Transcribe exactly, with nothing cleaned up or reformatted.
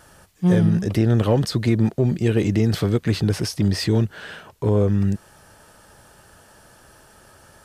mhm. ähm, denen Raum zu geben, um ihre Ideen zu verwirklichen. Das ist die Mission. Ähm,